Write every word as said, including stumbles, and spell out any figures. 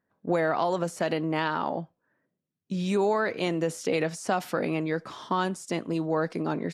where all of a sudden now you're in this state of suffering and you're constantly working on your